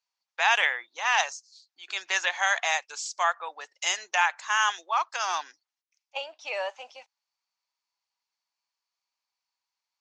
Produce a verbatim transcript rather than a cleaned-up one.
Better, yes. You can visit her at the sparkle within dot com. Welcome. Thank you. Thank you.